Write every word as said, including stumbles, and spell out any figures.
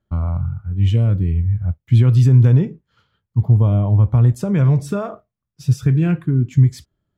à, à déjà des, à plusieurs dizaines d'années. Donc on va, on va parler de ça. Mais avant de ça, ça serait bien que tu m'expliques